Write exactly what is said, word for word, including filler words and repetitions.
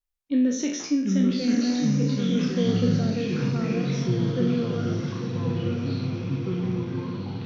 In the sixteenth century, American people regarded comets as renewable.